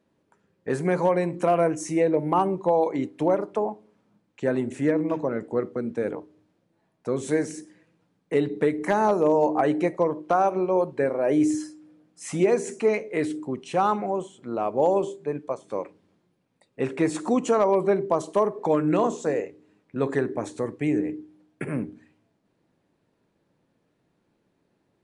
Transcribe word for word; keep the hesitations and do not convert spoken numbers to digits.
Es mejor entrar al cielo manco y tuerto que al infierno con el cuerpo entero. Entonces, el pecado hay que cortarlo de raíz, si es que escuchamos la voz del pastor. El que escucha la voz del pastor conoce lo que el pastor pide.